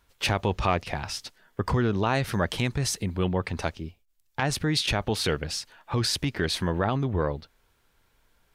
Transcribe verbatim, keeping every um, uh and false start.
Chapel Podcast, recorded live from our campus in Wilmore, Kentucky. Asbury's Chapel Service hosts speakers from around the world.